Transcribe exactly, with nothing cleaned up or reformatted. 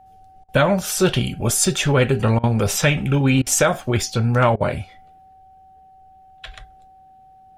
Bell City was situated along the Saint Louis Southwestern Railway.